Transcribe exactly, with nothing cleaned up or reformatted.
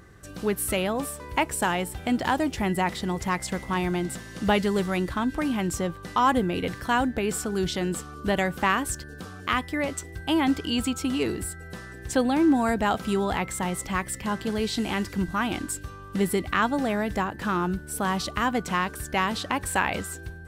with sales, excise, and other transactional tax requirements by delivering comprehensive, automated cloud-based solutions that are fast, accurate, and easy to use. To learn more about fuel excise tax calculation and compliance, visit avalara dot com slash avatax dash excise.